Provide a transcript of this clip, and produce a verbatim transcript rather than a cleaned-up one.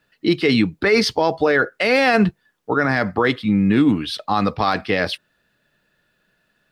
E K U baseball player, and we're going to have breaking news on the podcast.